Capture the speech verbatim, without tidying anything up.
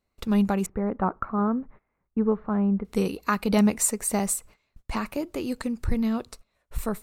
to mind body spirit dot com, you will find the academic success packet that you can print out for